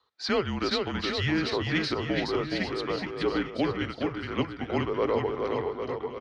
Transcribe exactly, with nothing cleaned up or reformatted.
Sealjuures oli Jeesus teisel poolel seitsme ja veel kolm minutit lõppu kolme värava taga.